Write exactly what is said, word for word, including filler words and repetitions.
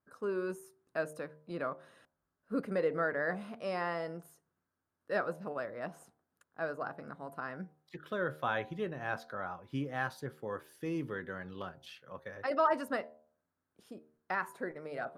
clues as to, you know, who committed murder. And that was hilarious. I was laughing the whole time. To clarify, he didn't ask her out. He asked her for a favor during lunch. Okay. I, well, I just meant he asked her to meet up